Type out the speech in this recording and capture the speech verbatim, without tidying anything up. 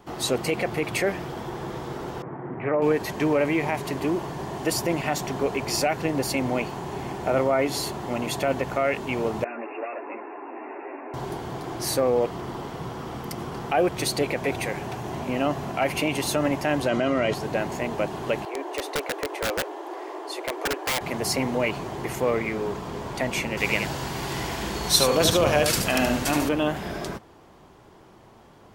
So take a picture, draw it, do whatever you have to do. This thing has to go exactly in the same way. Otherwise, when you start the car, you will damage a lot of things. So I would just take a picture. You know, I've changed it so many times I memorized the damn thing, but like you just take a picture of it so you can put it back in the same way before you tension it again. So, so let's go ahead and I'm gonna